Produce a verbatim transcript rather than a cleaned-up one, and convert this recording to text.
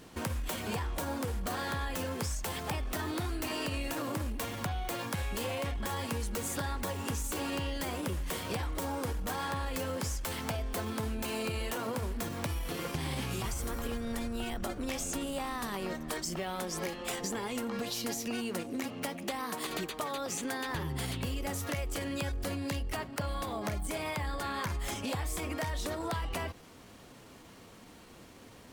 Я улыбаюсь этому миру, не боюсь быть слабой и сильной. Я улыбаюсь этому миру. Я смотрю на небо, мне сияют звезды. Знаю, быть счастливой никогда не поздно, и до сплетен нету никакого дела. Я всегда жила как